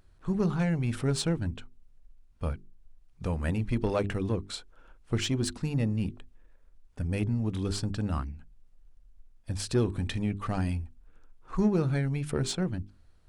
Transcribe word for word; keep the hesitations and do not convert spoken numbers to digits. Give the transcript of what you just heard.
Who will hire me for a servant?" But, though many people liked her looks, for she was clean and neat, the maiden would listen to none, and still continued crying, "Who will hire me for a servant?"